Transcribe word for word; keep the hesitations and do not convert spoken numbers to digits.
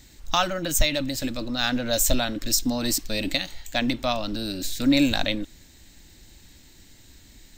Allrounder side அப்படின்னு சொல்லி பார்க்கும்போது Andrew Russell and Chris Morris போயிருக்கேன். கண்டிப்பாக வந்து சுனில் நரேன்